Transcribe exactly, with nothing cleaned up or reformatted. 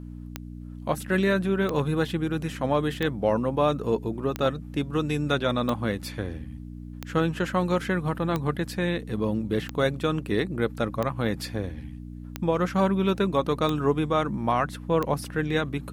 Australia জুড়ে অভিবাসী বিরোধী সমাবেশে বর্ণবাদ ও উগ্রতার তীব্র নিন্দা জানানো হয়েছে। সহিংস সংঘর্ষের ঘটনা ঘটেছে এবং বেশ কয়েকজনকে গ্রেপ্তার করা হয়েছে। বড় শহরগুলোতে গতকাল রবিবার মার্চ ফর অস্ট্রেলিয়া বিক্ষোভ